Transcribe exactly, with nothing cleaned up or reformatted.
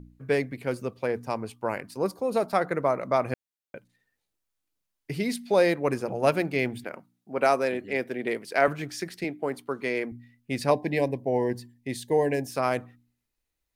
big because of the play of Thomas Bryant. So let's close out talking about, about him. He's played, what is it, eleven games now without Anthony Davis, averaging sixteen points per game. He's helping you on the boards. He's scoring inside.